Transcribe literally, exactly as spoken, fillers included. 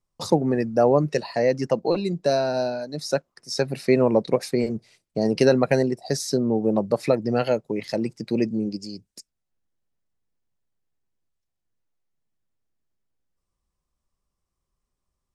اخرج من دوامة الحياة دي. طب قول لي انت، نفسك تسافر فين ولا تروح فين؟ يعني كده المكان اللي تحس انه بينضف لك دماغك ويخليك تتولد من جديد.